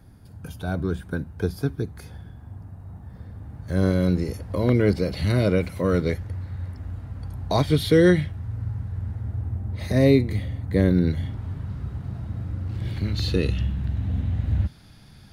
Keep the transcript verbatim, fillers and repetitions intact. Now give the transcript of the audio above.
establishment Pacific, and the owner that had it, or the officer Hagen, let's see,